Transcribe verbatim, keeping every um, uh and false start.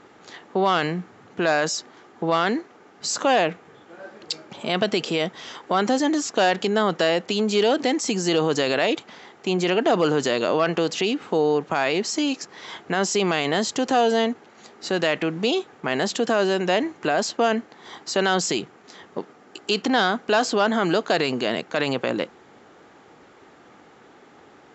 One plus one square. यहाँ पर देखिए वन थाउजेंड स्क्वायर कितना होता है, तीन जीरो देन सिक्स जीरो हो जाएगा, राइट। तीन जीरो का डबल हो जाएगा, one two three four five six. Now see minus two thousand, so that would be minus two thousand then plus one. So now see, इतना plus one हम लोग करेंगे करेंगे पहले